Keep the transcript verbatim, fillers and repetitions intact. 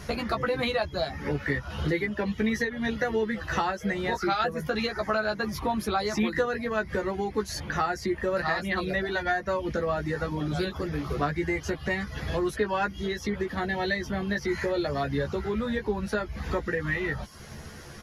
लेकिन कपड़े में ही रहता है। ओके, लेकिन कंपनी से भी मिलता है वो भी खास नहीं है, वो खास इस तरीके का कपड़ा रहता है जिसको हम सिलाई। सीट कवर की बात कर रहा हूँ, वो कुछ खास सीट कवर है नहीं, हमने भी लगाया था, उतरवा दिया था गोलू से। बिल्कुल बिल्कुल, बाकी देख सकते हैं। और उसके बाद ये सीट दिखाने वाले हैं, इसमें हमने सीट कवर लगा दिया। तो गोलू ये कौन सा कपड़े में है ये?